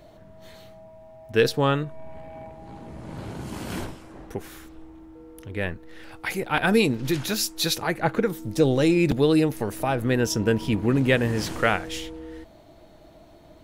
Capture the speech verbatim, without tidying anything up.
This one, poof, again. I, I mean, just, just I, I could have delayed William for five minutes and then he wouldn't get in his crash.